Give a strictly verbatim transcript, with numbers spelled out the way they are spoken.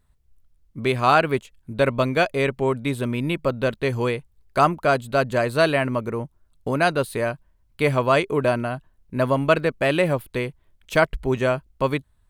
ਬਿਹਾਰ ਵਿੱਚ ਦਰਭੰਗਾ ਏਅਰਪੋਰਟ ਦੀ ਜ਼ਮੀਨੀ ਪੱਧਰ ਤੇ ਹੋਏ ਕੰਮ ਕਾਜ ਦਾ ਜਾਇਜ਼ਾ ਲੈਣ ਮਗਰੋਂ ਉਨ੍ਹਾਂ ਦੱਸਿਆ ਕਿ ਹਵਾਈ ਉਡਾਣਾਂ ਨਵੰਬਰ ਦੇ ਪਹਿਲੇ ਹਫ਼ਤੇ ਛਠ ਪੂਜਾ ਪਵਿ